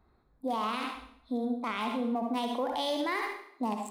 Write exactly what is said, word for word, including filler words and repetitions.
Dạ, hiện tại thì một ngày của em á là